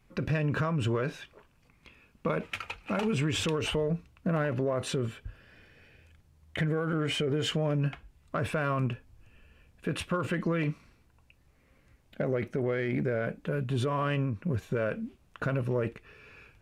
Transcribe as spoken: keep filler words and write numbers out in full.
the pen comes with, but I was resourceful, and I have lots of converters, so this one I found fits perfectly. I like the way that uh, design with that kind of like